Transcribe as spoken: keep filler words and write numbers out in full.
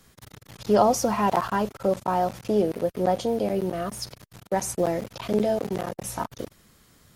He also had a high-profile feud with legendary masked wrestler Kendo Nagasaki.